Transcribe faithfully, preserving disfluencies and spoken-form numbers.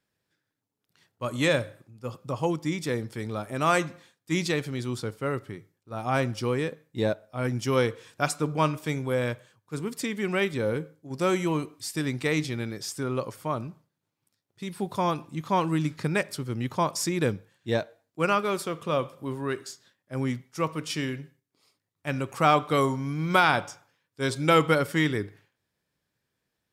But yeah, the the whole DJing thing, like, and I DJing for me is also therapy. Like, I enjoy it. Yeah, I enjoy. That's the one thing where, because with T V and radio, although you're still engaging and it's still a lot of fun, people can't. You can't really connect with them. You can't see them. Yeah. When I go to a club with Ricks and we drop a tune, and the crowd go mad, there's no better feeling.